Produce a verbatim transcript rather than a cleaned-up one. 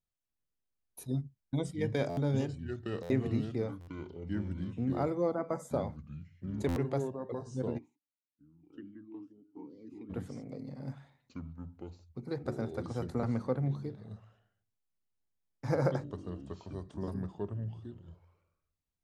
Sí. No, si ya te habla de él. Qué brígido. Mm, Algo habrá pasado. Siempre pasa con los de Rick. Ay, siempre fueron engañadas. ¿Por qué les pasan estas cosas a las mejores mujeres?